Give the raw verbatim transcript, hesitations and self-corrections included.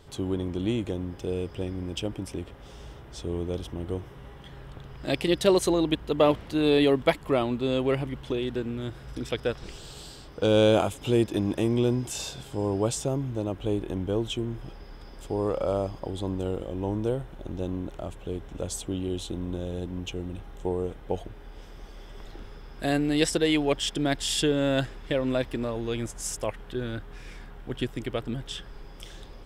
to winning the league and uh, playing in the Champions League. So that is my goal. Uh, can you tell us a little bit about uh, your background? Uh, where have you played and uh, things like that? Uh, I've played in England for West Ham, then I played in Belgium for, uh, I was on there alone there, and then I've played the last three years in, uh, in Germany for uh, Bochum. And yesterday you watched the match uh, here on Lerkendal against Start. Uh, what do you think about the match?